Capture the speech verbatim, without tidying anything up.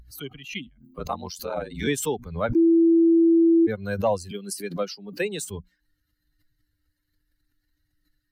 С той причине. Потому что ю эс Open, наверное, дал зеленый свет большому теннису.